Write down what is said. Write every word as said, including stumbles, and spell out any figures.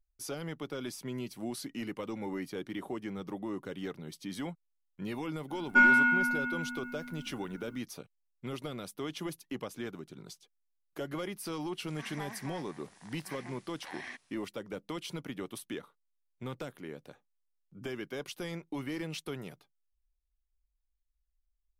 Сами пытались сменить вуз или подумываете о переходе на другую карьерную стезю, невольно в голову лезут мысли о том, что так ничего не добиться. Нужна настойчивость и последовательность. Как говорится, лучше начинать с молоду, бить в одну точку, и уж тогда точно придет успех. Но так ли это? Дэвид Эпштейн уверен, что нет.